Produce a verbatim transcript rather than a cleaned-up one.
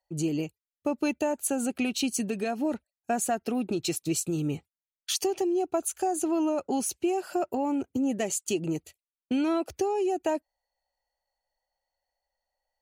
деле попытаться заключить договор о сотрудничестве с ними. Что-то мне подсказывало, успеха он не достигнет. Но кто я так?